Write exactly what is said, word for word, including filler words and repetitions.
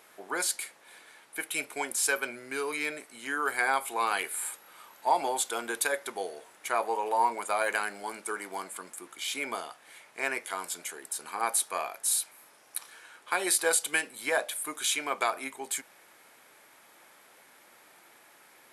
Risk, fifteen point seven million year half-life. Almost undetectable. Traveled along with iodine one thirty-one from Fukushima, and it concentrates in hot spots. Highest estimate yet, Fukushima about equal to